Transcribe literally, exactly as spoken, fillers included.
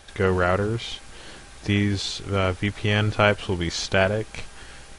Go routers. These uh, V P N types will be static,